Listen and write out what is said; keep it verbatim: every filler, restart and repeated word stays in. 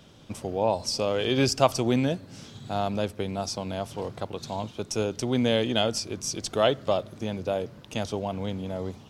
For a while, so it is tough to win there. Um, they've been us on our floor a couple of times, but to, to win there, you know, it's it's it's great. But at the end of the day, it counts for one win. You know, we